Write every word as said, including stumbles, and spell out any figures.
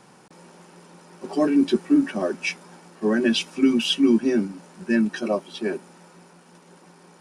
According to Plutarch, Herennius slew him, then cut off his head.